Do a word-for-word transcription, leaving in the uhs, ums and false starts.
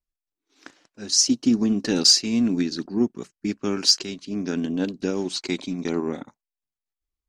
A city winter scene with a group of people skating on an outdoor skating area.